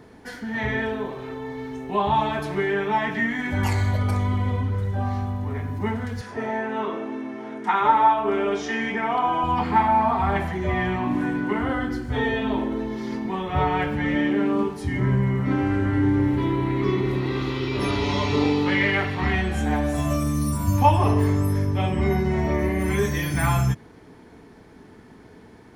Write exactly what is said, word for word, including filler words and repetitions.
What will I do when words fail? How will she know how I feel when words fail? Will I fail too? Oh, fair princess, pull up, the moon is out.